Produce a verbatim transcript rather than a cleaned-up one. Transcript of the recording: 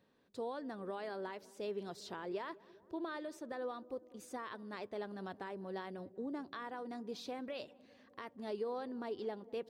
Toll ng Royal Life Saving Australia, pumalo sa dalawampu't isa ang naitalang namatay mula noong unang araw ng Disyembre. At ngayon may ilang tips